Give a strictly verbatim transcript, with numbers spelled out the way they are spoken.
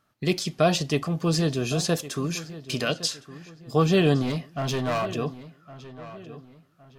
L'équipage était composé de Joseph Touge, pilote, Roger Lenier, ingénieur radio,